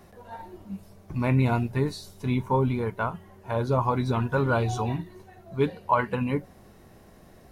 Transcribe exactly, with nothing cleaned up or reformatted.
"Menianthes trifoliata" has a horizontal rhizome with alternate